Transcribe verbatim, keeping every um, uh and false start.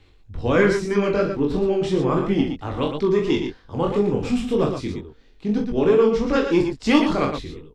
ভয়ের সিনেমাটার প্রথম অংশে মারপিট আর রক্ত দেখে আমার কেমন অসুস্থ লাগছিল, কিন্তু পরের অংশটা এর চেয়েও খারাপ ছিল।